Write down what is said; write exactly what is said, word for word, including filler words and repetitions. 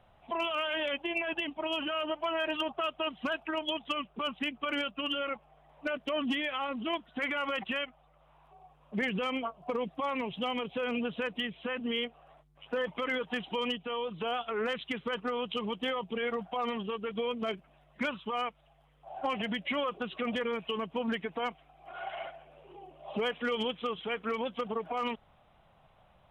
Един на един продължава да бъде резултатът след Любоцов спаси първият удар на този Анзук. Сега вече виждам Рупанов номер седемдесет и седем ще е първият изпълнител за Левски. След Любоцов отива при Рупанов, за да го накъсва. Може би чувате скандирането на публиката. След Любоцов, след Любоцов, Рупанов